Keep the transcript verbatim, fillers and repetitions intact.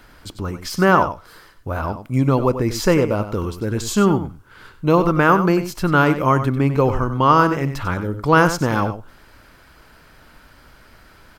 Blake Snell. Well, you know what they say about those that assume. No, the mound mates tonight are Domingo Germán and Tyler Glasnow.